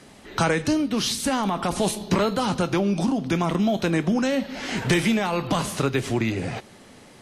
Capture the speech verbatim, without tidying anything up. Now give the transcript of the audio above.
care, dându-și seama că a fost prădată de un grup de marmote nebune, devine albastră de furie.